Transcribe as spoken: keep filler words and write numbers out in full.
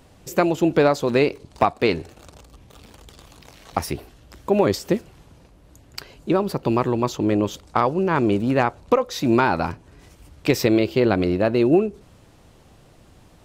Necesitamos un pedazo de papel, así, como este, y vamos a tomarlo más o menos a una medida aproximada que semeje la medida de un